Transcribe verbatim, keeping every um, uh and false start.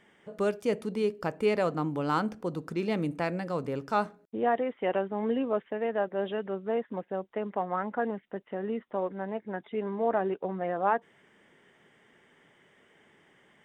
Odprtje tudi katere od ambulant pod okriljem internega oddelka? Ja, res je razumljivo, seveda, da že do zdaj smo se ob tem pomanjkanju specialistov na nek način morali omejevati.